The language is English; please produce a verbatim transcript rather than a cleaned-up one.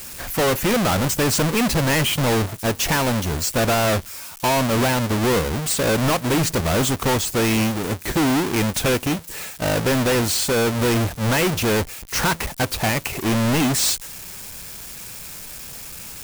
for a few moments, there's some international uh, challenges that are on around the world, uh, not least of those, of course, the coup in Turkey. Uh, then there's uh, the major truck attack in Nice.